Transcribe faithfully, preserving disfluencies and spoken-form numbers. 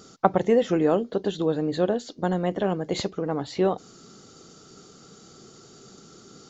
A partir de juliol, totes dues emissores van emetre la mateixa programació.